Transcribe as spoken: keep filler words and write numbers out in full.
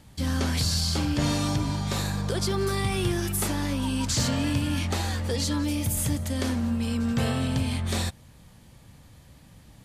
多久没有在一起，分享彼此的秘密。